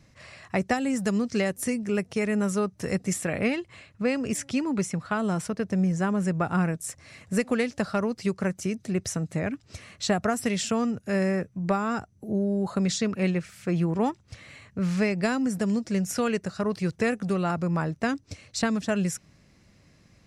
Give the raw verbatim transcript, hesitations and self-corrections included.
הייתה לי הזדמנות להציג לקרן הזאת את ישראל, והם הסכימו בשמחה לעשות את המיזם הזה בארץ. זה כולל תחרות יוקרתית לפסנתר, שהפרס הראשון אה, בה הוא חמישים אלף יורו, וגם הזדמנות לנסוע לתחרות יותר גדולה במלטה, שם אפשר לזכות